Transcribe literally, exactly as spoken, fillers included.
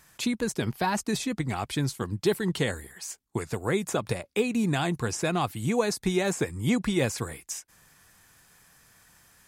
Cheapest and fastest shipping options from different carriers. With rates up to eighty-nine percent off U S P S and U P S rates.